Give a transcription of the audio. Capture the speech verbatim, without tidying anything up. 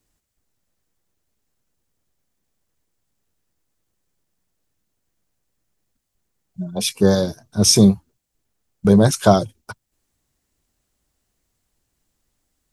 Acho que é, assim, bem mais caro.